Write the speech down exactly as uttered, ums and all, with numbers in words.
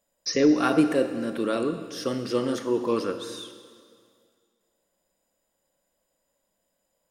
El seu hàbitat natural són zones rocoses.